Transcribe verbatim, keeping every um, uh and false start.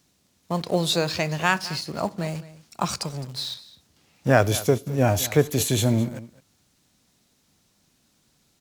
Want onze generaties doen ook mee achter ons. Ja, dus dat, ja, script is dus een...